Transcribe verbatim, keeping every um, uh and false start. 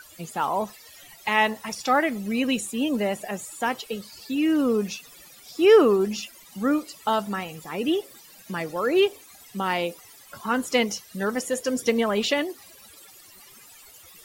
myself. And I started really seeing this as such a huge, huge root of my anxiety, my worry, my constant nervous system stimulation.